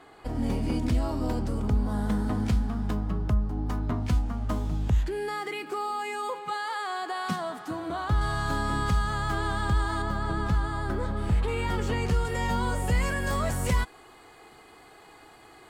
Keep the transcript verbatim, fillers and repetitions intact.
Не від нього дурман. Над рікою падав туман. Я вже йду, не озирнуся.